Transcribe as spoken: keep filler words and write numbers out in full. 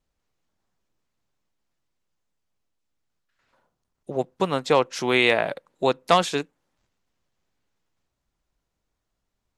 我不能叫追哎，我当时